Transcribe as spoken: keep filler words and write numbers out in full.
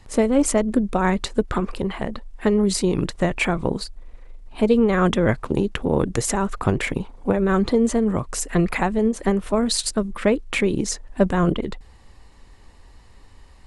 So they said goodbye to the Pumpkinhead and resumed their travels, heading now directly toward the South Country, where mountains and rocks and caverns and forests of great trees abounded.